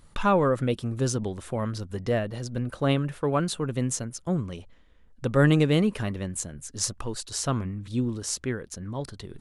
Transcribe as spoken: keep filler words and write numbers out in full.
power of making visible the forms of the dead has been claimed for one sort of incense only. The burning of any kind of incense is supposed to summon viewless spirits in multitudes.